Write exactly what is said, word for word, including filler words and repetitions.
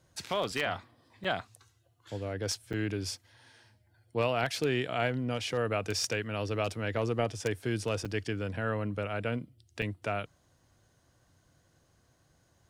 Suppose, yeah. Yeah. Although I guess food is... Well, actually, I'm not sure about this statement I was about to make. I was about to say food's less addictive than heroin, but I don't think that